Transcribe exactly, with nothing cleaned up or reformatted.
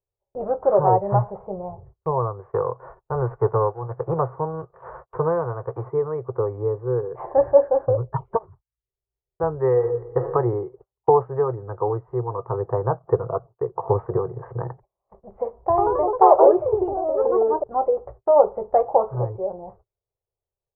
胃袋がありますしね。そうなんですよ。なんですけど、もうなんか今そん、そのようななんか威勢のいいことを言えず、なんで、やっぱりコース料理のなんか美味しいものを食べたいなっていうのがあって、コース料理ですね。絶対、絶対美味しいっていうのでいくと、絶対コースですよね。はい、